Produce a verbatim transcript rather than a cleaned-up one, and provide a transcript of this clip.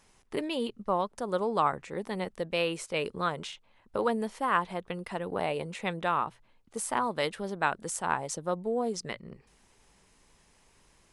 The meat bulked a little larger than at the Bay State lunch, but when the fat had been cut away and trimmed off, the salvage was about the size of a boy's mitten.